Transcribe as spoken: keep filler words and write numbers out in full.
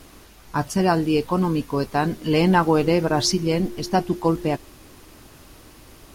Atzeraldi ekonomikoetan lehenago ere Brasilen estatu-kolpeak izan ziren.